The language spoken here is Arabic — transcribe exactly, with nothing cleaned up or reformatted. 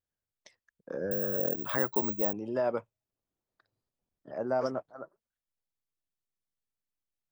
أه حاجة كوميدي يعني. اللعبة اللعبة أنا أنا